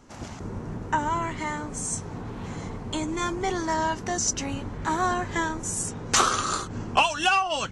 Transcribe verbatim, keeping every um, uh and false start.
Our house in the middle of the street. Our house. Oh, Lord!